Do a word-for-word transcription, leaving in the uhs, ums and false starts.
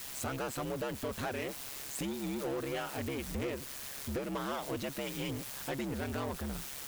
ᱥᱟᱸᱜᱟ ᱥᱟᱢᱩᱫᱟᱱ ᱴᱚᱴᱷᱟᱨᱮ ᱥᱤ E O ᱨᱮᱭᱟᱜ ᱟᱹᱰᱤ ᱰᱷᱮᱨ ᱫᱟᱨᱢᱟᱦᱟ ᱚᱡᱮᱛᱮ ᱤᱧ ᱟᱹᱰᱤᱧ ᱨᱟᱸᱜᱟᱣ ᱟᱠᱟᱱᱟ।